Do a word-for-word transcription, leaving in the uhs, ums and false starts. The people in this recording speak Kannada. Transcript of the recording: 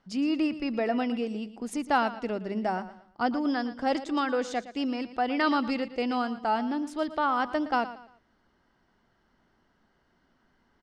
ಜಿ.ಡಿ.ಪಿ ಬೆಳವಣಿಗೆಲಿ ಕುಸಿತ ಆಗ್ತಿರೋದ್ರಿಂದ ಅದು ನನ್ ಖರ್ಚು ಮಾಡೋ ಶಕ್ತಿ ಮೇಲ್ ಪರಿಣಾಮ ಬೀರುತ್ತೇನೋ ಅಂತ ನಂಗ್ ಸ್ವಲ್ಪ ಆತಂಕ.